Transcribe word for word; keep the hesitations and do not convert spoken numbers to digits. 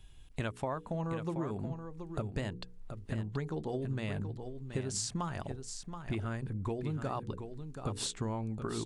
In a far corner of the room, a bent and wrinkled old man hid a smile behind a golden goblet of strong brew.